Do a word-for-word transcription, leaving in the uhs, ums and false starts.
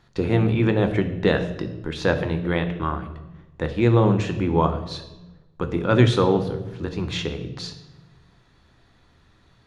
To him even after death did Persephone grant mind, that he alone should be wise, but the other souls are flitting shades.